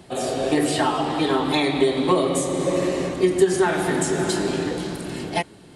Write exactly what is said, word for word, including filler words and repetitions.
gift shop, you know, and in books, it is not offensive to me.